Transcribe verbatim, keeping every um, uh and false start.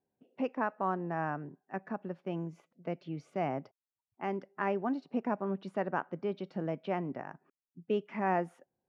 pick up on um, a couple of things that you said. And I wanted to pick up on what you said about the digital agenda, because